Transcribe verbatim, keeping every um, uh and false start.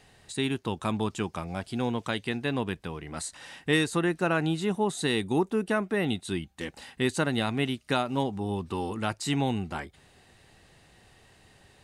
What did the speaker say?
していると官房長官が昨日の会見で述べております。えー、それから二次補正 GoTo キャンペーンについて、えー、さらにアメリカの暴動、拉致問題、